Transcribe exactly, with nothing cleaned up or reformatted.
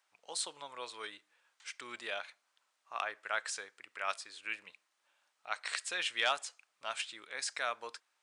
osobnom rozvoji, štúdiách a aj praxe pri práci s ľuďmi. Ak chceš viac, navštív es ká bodka